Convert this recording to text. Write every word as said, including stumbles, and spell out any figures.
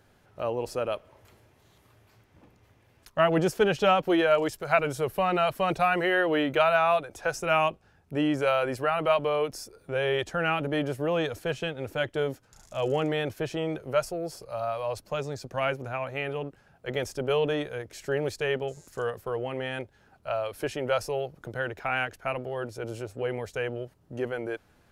a little setup. All right, we just finished up. We, uh, we had a, just a fun, uh, fun time here. We got out and tested out these, uh, these roundabout boats. They turn out to be just really efficient and effective uh, one-man fishing vessels. Uh, I was pleasantly surprised with how it handled. Again, stability, extremely stable for, for a one-man uh, fishing vessel compared to kayaks, paddleboards. It is just way more stable, given that